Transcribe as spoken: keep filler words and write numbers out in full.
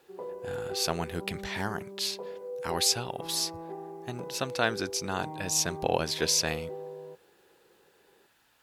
uh, someone who can parent ourselves. And sometimes it's not as simple as just saying,